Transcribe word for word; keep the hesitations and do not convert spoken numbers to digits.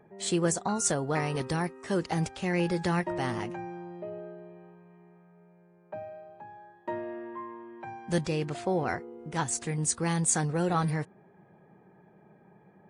She was also wearing a dark coat and carried a dark bag. The day before, Gustern's grandson wrote on her